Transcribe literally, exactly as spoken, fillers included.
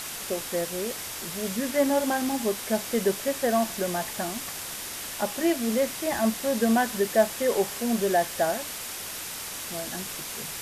préféré, vous buvez normalement votre café de préférence le matin. Après, vous laissez un peu de masse de café au fond de la tasse. Voilà, un petit peu.